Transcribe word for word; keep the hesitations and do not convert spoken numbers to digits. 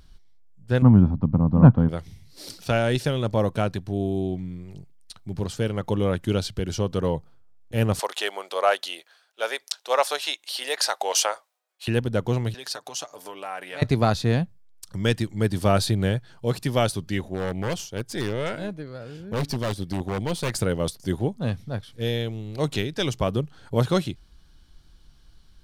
Δεν νομίζω θα το παίρνω τώρα που το είδα. Θα ήθελα να πάρω κάτι που μου προσφέρει ένα κόλλο accuracy περισσότερο, ένα φορ κέι μονιτοράκι. Δηλαδή τώρα αυτό έχει χίλια εξακόσια, χίλια πεντακόσια με χίλια εξακόσια δολάρια. Με τη βάση, ε. Με τη, με τη βάση, ναι. Όχι τη βάση του τοίχου όμως. Έτσι, ε. ε τη βάση. Όχι τη βάση του τοίχου όμως. Έξτρα η βάση του τοίχου. Ναι, εντάξει. Οκ, ε, okay, τέλος πάντων. Βασικά όχι.